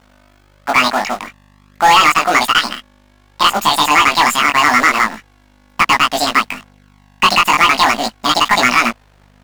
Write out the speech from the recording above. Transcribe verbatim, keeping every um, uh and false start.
Kukaan ei kuullut huutoa. Kuului ainoastaan kummallista ähinää. Eräs upseeri seisoi laivan keulassa ja alkoi laulaa maamme laulua. Tappelu päättyi siihen paikkaan. Kaikki katsoivat laivan keulan yli ja näkivät kotimaan rannan.